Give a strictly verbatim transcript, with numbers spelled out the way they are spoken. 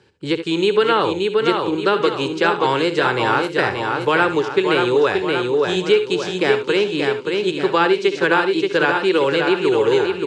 यकीनी बनाओ यकीनी बनाओ तुंदा बगीचा औने जाने आस्तै बड़ा मुश्किल नहीं होआ है कि जे किसी कैंपरें गी इक बारी च छड़ा इक राती रौह्ने दी लोड़ हो।